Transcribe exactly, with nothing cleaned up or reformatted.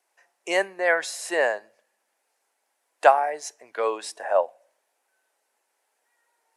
in their sin, dies and goes to hell.